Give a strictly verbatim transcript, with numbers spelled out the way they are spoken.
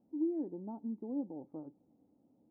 weird and not enjoyable for